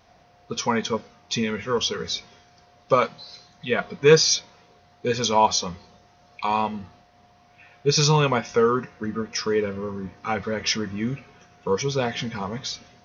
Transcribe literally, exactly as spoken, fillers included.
the twenty twelve Teen Animated Hero series. But yeah, but this this is awesome. Um, this is only my third Rebirth trade I've ever I've actually reviewed. First was Action Comics,